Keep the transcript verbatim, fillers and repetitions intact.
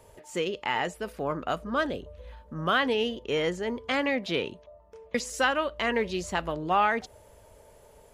currency as the form of money. Money is an energy. Your subtle energies have a large